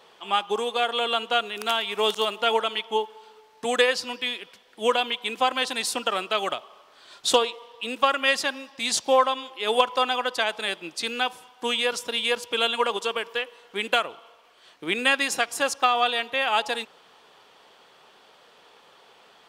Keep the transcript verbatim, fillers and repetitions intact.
మా గురువు గారులంతా నిన్న ఈరోజు అంతా కూడా మీకు టూ డేస్ నుండి కూడా మీకు ఇన్ఫర్మేషన్ ఇస్తుంటారు అంతా కూడా. సో ఇన్ఫర్మేషన్ తీసుకోవడం ఎవరితోనే కూడా చేతనవుతుంది. చిన్న టూ ఇయర్స్ త్రీ ఇయర్స్ పిల్లల్ని కూడా కూర్చోబెడితే వింటారు. విన్నది సక్సెస్ కావాలి అంటే ఆచరి